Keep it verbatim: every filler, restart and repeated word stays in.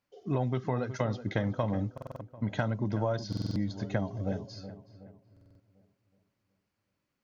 Long before electronics became common, mechanical devices were used to count events.